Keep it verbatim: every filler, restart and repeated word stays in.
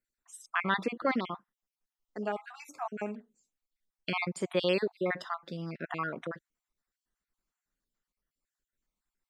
I'm Audrey Cornell. And I'm Louise Coleman. And today we are talking about